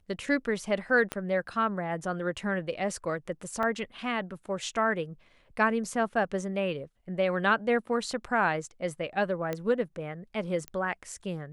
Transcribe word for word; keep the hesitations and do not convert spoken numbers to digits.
The troopers had heard from their comrades on the return of the escort that the sergeant had, before starting, got himself up as a native, and they were not therefore surprised, as they otherwise would have been, at his black skin.